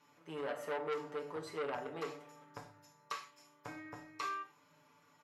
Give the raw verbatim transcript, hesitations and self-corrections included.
activa se aumente considerablemente.